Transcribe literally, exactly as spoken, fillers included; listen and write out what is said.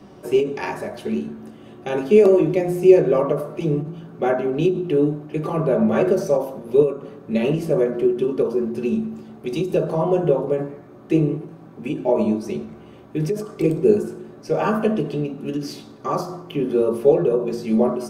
same as actually. And here you can see a lot of things, but you need to click on the Microsoft Word ninety-seven to two thousand three, which is the common document thing we are using. You just click this. So after clicking, it will ask you the folder which you want to